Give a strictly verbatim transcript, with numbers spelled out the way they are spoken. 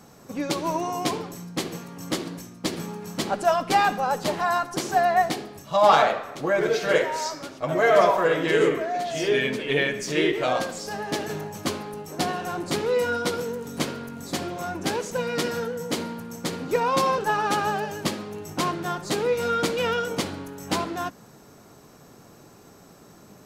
You, I don't care what you have to say. Hi, we're the Tricks, and we're offering you gin in teacups. That I'm too young to understand your life. I'm not too young, young. I'm not.